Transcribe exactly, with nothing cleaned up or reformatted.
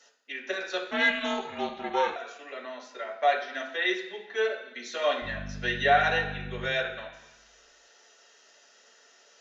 Il terzo appello lo trovate sulla nostra pagina Facebook. Bisogna svegliare il governo